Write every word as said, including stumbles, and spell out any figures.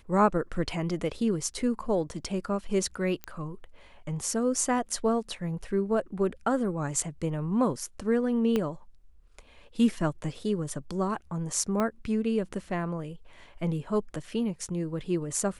Robert pretended that he was too cold to take off his greatcoat, and so sat sweltering through what would otherwise have been a most thrilling meal. He felt that he was a blot on the smart beauty of the family, and he hoped the phoenix knew what he was suffering